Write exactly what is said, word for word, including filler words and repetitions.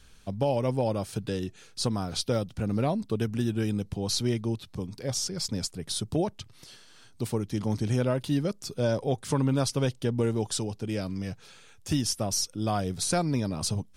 bara vara för dig som är stödprenumerant, och det blir du inne på svegot punkt se slash support. Då får du tillgång till hela arkivet, och från och med nästa vecka börjar vi också återigen med tisdags livesändningarna, så